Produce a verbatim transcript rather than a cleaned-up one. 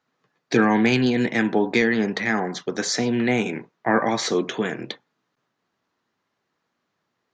The Romanian and Bulgarian towns with the same name are also twinned.